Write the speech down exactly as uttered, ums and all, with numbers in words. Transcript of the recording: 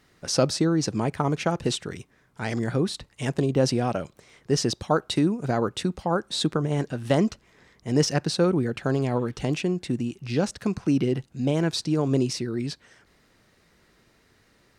a subseries of My Comic Shop history. I am your host, Anthony Desiato. This is part two of our two-part Superman event. In this episode, we are turning our attention to the just-completed Man of Steel miniseries.